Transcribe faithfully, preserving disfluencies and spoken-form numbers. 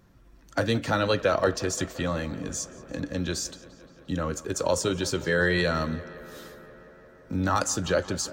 I think kind of like that artistic feeling is, and, and just, you know, it's it's also just a very um, not subjective